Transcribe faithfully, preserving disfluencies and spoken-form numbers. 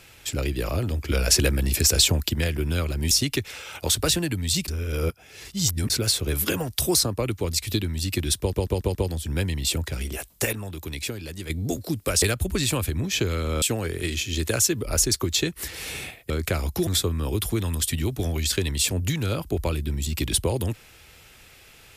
sur la Riviera. Donc là, là, c'est la manifestation qui met à l'honneur la musique. Alors, ce passionné de musique, euh, cela serait vraiment trop sympa de pouvoir discuter de musique et de sport, sport, sport, sport dans une même émission, car il y a tellement de connexions. Il l'a dit avec beaucoup de passion. Et la proposition a fait mouche. Euh, et j'étais assez, assez scotché, euh, car court, nous sommes retrouvés dans nos studios pour enregistrer une émission d'une heure pour parler de musique et de sport. Donc